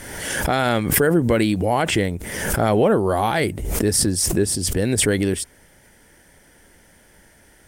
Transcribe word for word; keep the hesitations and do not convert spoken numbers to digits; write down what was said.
Um, for everybody watching, uh, what a ride this is. This has been this regular.